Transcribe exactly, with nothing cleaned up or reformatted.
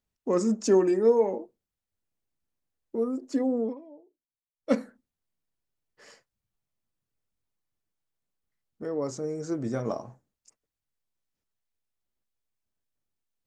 我是九零后，我是九五后。因为我声音是比较老。